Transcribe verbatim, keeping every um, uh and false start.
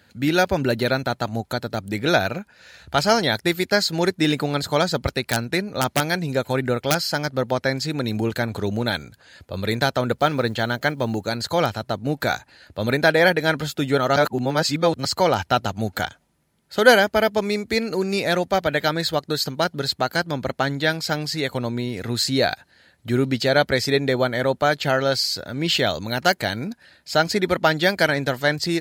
bila pembelajaran tatap muka tetap digelar. Pasalnya, aktivitas murid di lingkungan sekolah seperti kantin, lapangan hingga koridor kelas sangat berpotensi menimbulkan kerumunan. Pemerintah tahun depan merencanakan pembukaan sekolah tatap muka. Pemerintah daerah dengan persetujuan orang umum masih bawa sekolah tatap muka. Saudara, para pemimpin Uni Eropa pada Kamis waktu setempat bersepakat memperpanjang sanksi ekonomi Rusia. Juru bicara Presiden Dewan Eropa Charles Michel mengatakan sanksi diperpanjang karena intervensi